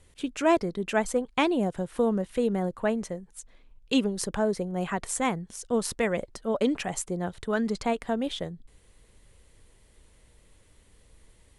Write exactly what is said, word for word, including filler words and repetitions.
She dreaded addressing any of her former female acquaintance, even supposing they had sense or spirit or interest enough to undertake her mission.